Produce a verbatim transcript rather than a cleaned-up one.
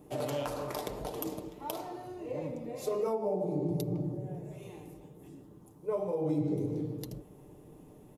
So no more weeping. No more weeping.